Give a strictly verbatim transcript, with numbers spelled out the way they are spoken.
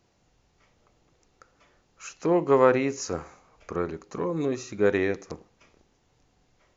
что говорится про электронную сигарету